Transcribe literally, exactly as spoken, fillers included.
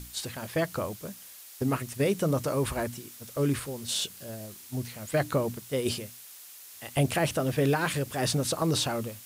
te gaan verkopen. De markt weet dan dat de overheid die, dat oliefonds uh, moet gaan verkopen tegen. En krijgt dan een veel lagere prijs dan dat ze anders zouden